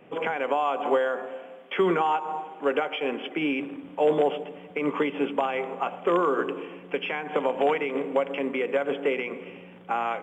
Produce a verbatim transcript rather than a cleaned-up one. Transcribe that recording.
those kind of odds where two knot reduction in speed almost increases by a third the chance of avoiding what can be a devastating uh,